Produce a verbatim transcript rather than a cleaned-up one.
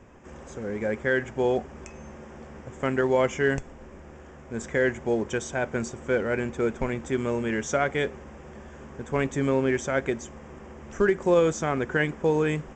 So you got a carriage bolt, a fender washer. This carriage bolt just happens to fit right into a twenty-two millimeter socket. The twenty-two millimeter socket's pretty close on the crank pulley.